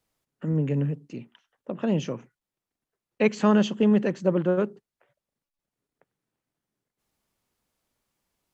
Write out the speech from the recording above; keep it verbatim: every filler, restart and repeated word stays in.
من قلنا التي. طب خلينا نشوف اكس هون شو قيمة اكس دبل دوت؟